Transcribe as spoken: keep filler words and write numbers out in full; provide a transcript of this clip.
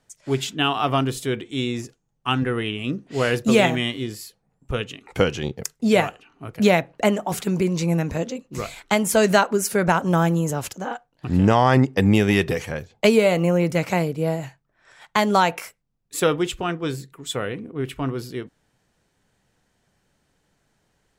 which now I've understood is under eating, whereas bulimia yeah. is purging. Purging, yeah. Yeah. Right. Okay. Yeah, and often binging and then purging. Right. And so that was for about nine years after that. Okay. Nine and nearly a decade. Uh, yeah, nearly a decade, yeah. And like... So at which point was... Sorry, which point was... It,